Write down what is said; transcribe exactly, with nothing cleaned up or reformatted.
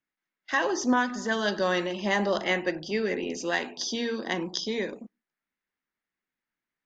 How is Mockzilla going to handle ambiguities like Q and Q?